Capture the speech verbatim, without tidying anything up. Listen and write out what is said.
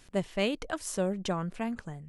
The Fate of Sir John Franklin.